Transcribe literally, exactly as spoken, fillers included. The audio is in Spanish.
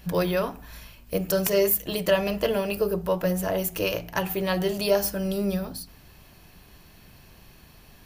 pollo. Entonces, literalmente lo único que puedo pensar es que al final del día son niños